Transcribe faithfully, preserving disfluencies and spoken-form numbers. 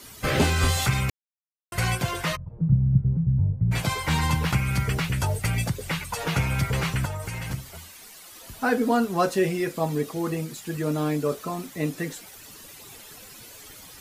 Hi everyone, Vache here from recording studio nine dot com, and thanks